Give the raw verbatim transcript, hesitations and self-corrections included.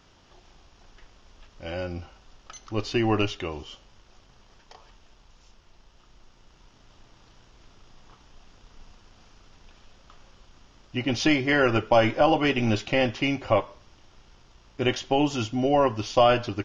And let's see where this goes. You can see here that by elevating this canteen cup, it exposes more of the sides of the